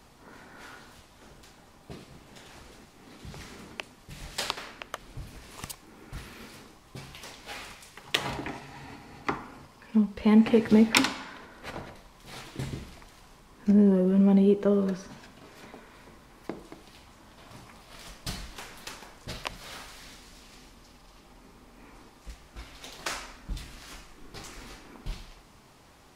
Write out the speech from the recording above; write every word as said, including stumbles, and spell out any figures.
Little pancake maker. Ooh, I wouldn't want to eat those.